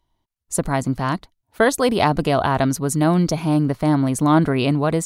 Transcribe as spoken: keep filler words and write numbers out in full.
Surprising fact, First Lady Abigail Adams was known to hang the family's laundry in what is